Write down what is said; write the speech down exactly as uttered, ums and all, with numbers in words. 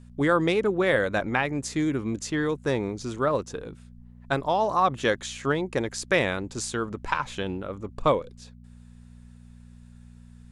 we are made aware that magnitude of material things is relative, and all objects shrink and expand to serve the passion of the poet.